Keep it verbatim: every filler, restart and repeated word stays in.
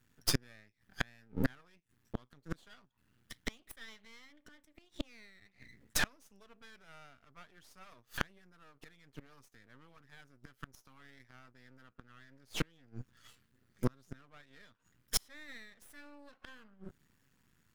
today. And Natalie, welcome to the show. Thanks, Ivan. Glad to be here. Tell us a little bit uh, about yourself, how you ended up getting into real estate. Everyone has a different story, how they ended up in our industry, and let us know about you. Sure. So, um,